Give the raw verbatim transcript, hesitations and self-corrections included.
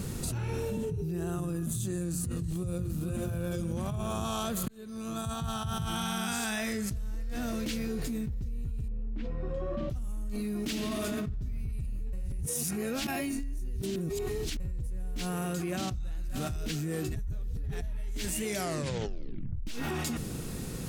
Now it's just a pathetic lost in lies. I know you can be all you wanna be. It's realizes of your best version. You see, oh.